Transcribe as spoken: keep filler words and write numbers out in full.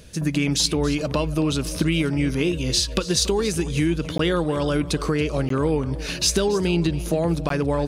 the game's story above those of three or New Vegas, but the stories that you, the player, were allowed to create on your own still remained informed by the world